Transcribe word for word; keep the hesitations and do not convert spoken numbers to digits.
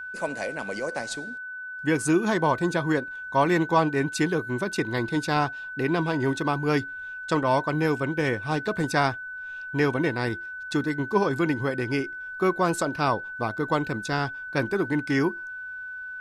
không thể nào mà dối tay xuống. Việc giữ hay bỏ thanh tra huyện có liên quan đến chiến lược phát triển ngành thanh tra đến năm hai không ba không, trong đó có nêu vấn đề hai cấp thanh tra. Nêu vấn đề này, Chủ tịch Quốc hội Vương Đình Huệ đề nghị cơ quan soạn thảo và cơ quan thẩm tra cần tiếp tục nghiên cứu,